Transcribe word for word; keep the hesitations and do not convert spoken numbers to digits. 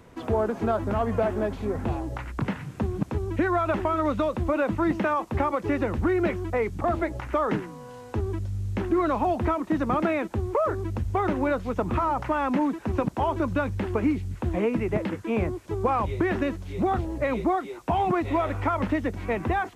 Sport, it's nothing. I'll be back next year. Here are the final results for the freestyle competition remix, A Perfect thirty. During the whole competition, my man Bert flirted with us with some high-flying moves, some awesome dunks, but he hated at the end. While yeah. business worked and worked all the way throughout the competition, and that's